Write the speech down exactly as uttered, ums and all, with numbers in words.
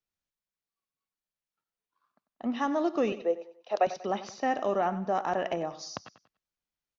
Yng nghanol y goedwig cefais bleser o wrando ar yr eos.